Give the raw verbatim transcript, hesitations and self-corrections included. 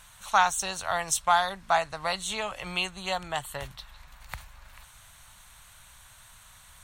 classes are inspired by the Reggio Emilia method.